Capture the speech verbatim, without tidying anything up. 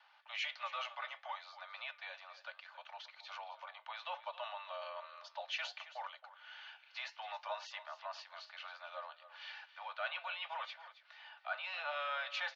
Включительно даже бронепоезд знаменитый, один из таких вот русских тяжелых бронепоездов. Потом он э, стал чешский «Орлик». Действовал на Транссибе, на Транссибирской железной дороге. Вот, они были не против. Они, э, часть